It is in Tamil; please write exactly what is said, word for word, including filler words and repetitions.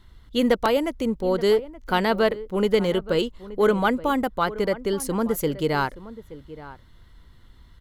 இந்தப் பயணத்தின் போது, கணவர் புனித நெருப்பை ஒரு மண்பாண்ட பாத்திரத்தில் சுமந்து செல்கிறார்.